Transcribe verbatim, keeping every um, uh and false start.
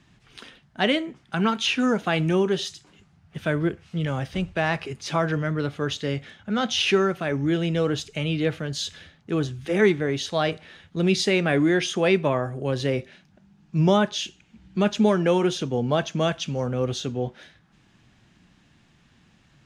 I didn't, I'm not sure if I noticed, if I, you know, I think back, it's hard to remember the first day. I'm not sure if I really noticed any difference. It was very, very slight. Let me say my rear sway bar was a much, much more noticeable, much, much more noticeable.